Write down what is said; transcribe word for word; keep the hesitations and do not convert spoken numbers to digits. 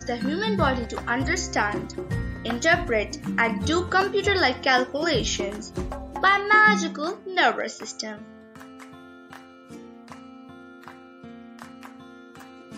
the human body to understand, interpret, and do computer-like calculations by a magical nervous system.